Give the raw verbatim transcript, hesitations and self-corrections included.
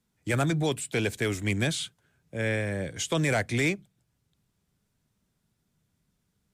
για να μην πω τους τελευταίους μήνες, ε, στον Ηρακλή.